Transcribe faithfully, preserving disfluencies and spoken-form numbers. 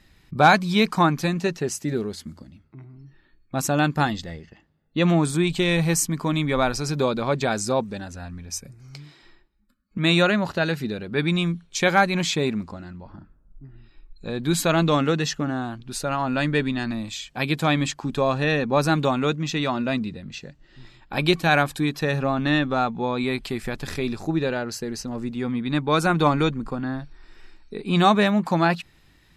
بعد یه کانتنت تستی درست میکنیم، مثلا پنج دقیقه، یه موضوعی که حس میکنیم یا بر اساس داده ها جذاب به نظر میرسه. معیارهای مختلفی داره، ببینیم چقدر اینو شیر میکنن با هم، دوست دارن دانلودش کنن، دوست دارن آنلاین ببیننش، اگه تایمش کوتاهه بازم دانلود میشه یا آنلاین دیده میشه. اگه طرف توی تهرانه و با یه کیفیت خیلی خوبی داره رو سرویس ما ویدیو میبینه، بازم دانلود میکنه. اینا بهمون کمک